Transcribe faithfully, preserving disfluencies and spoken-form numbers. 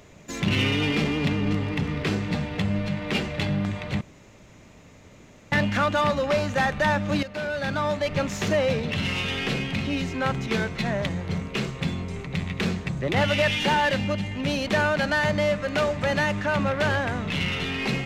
And count all the ways that die for your girl, and all they can say, he's not your kind. They never get tired of putting me down, and I never know when I come around